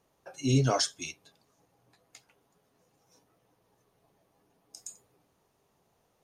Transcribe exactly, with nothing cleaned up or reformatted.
i inhòspit.